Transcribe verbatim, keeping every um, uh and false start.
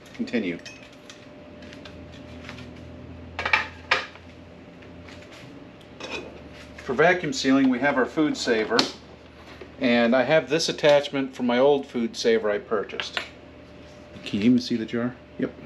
Continue. For vacuum sealing, we have our food saver, and I have this attachment from my old food saver I purchased. Can you even see the jar? Yep.